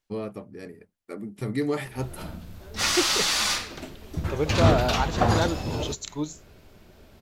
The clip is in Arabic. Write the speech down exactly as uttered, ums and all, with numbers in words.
هو طب يعني طب طب جيم واحد حتى. طب انت عارف ان لعبه جاست كوز؟